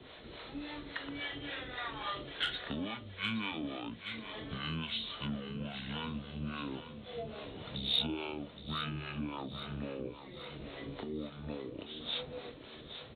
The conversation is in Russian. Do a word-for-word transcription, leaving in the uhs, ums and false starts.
Что делать, если уже нет заявного понос?